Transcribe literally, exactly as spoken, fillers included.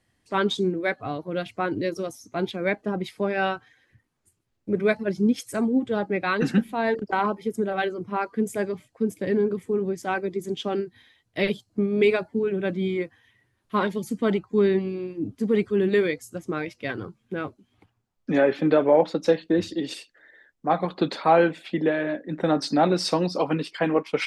spanischen Rap auch oder Span ja, sowas spanischer Rap. Da habe ich vorher, mit Rap hatte ich nichts am Hut, da hat mir gar nicht mhm. gefallen. Da habe ich jetzt mittlerweile so ein paar Künstler, KünstlerInnen gefunden, wo ich sage, die sind schon echt mega cool oder die haben einfach super die coolen, super die coole Lyrics. Das mag ich gerne. Ja, ja, ich finde aber auch tatsächlich, ich mag auch total viele internationale Songs, auch wenn ich kein Wort verstehe.